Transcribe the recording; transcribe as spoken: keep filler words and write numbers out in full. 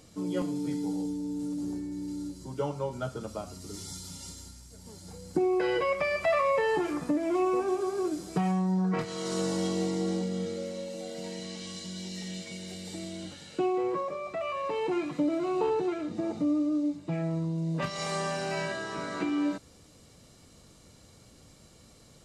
Two young people who don't know nothing about the blues.